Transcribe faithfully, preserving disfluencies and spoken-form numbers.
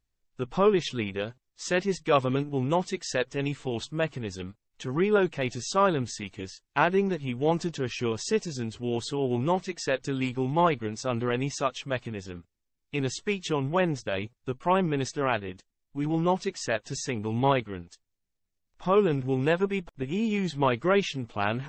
The Polish leader said his government will not accept any forced mechanism to relocate asylum seekers, adding that he wanted to assure citizens Warsaw will not accept illegal migrants under any such mechanism. In a speech on Wednesday, the Prime Minister added, "We will not accept a single migrant. Poland will never be." The E U's migration plan